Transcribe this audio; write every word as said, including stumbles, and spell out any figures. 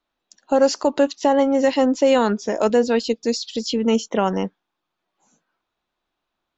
Horoskopy wcale nie zachęcające — odezwał się ktoś z przeciwnej strony.